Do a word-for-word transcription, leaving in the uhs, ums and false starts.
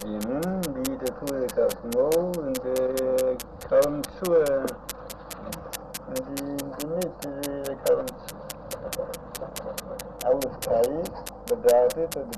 Wie de Kohlkaufen und de kaum zu die die mit die kaum aufteil bedeutet